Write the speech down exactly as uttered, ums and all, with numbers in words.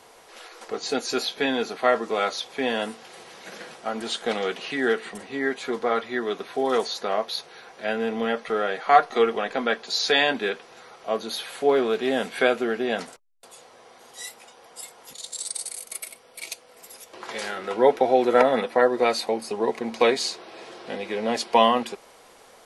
But since this fin is a fiberglass fin, I'm just going to adhere it from here to about here where the foil stops, and then when after I hot coat it, when I come back to sand it, I'll just foil it in, feather it in. And the rope will hold it on, and the fiberglass holds the rope in place, and you get a nice bond to